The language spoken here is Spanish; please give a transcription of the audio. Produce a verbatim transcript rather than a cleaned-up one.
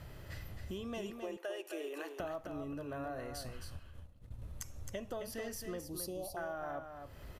Y me di cuenta de que no estaba aprendiendo nada de eso. Entonces me puse a